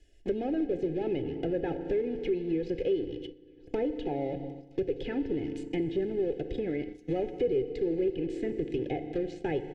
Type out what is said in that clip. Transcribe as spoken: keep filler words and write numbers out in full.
The mother was a woman of about thirty-three years of age, quite tall, with a countenance and general appearance well fitted to awaken sympathy at first sight.